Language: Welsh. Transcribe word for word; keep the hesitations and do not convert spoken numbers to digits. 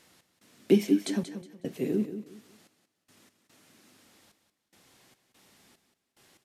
Beth yw tywydd heddiw?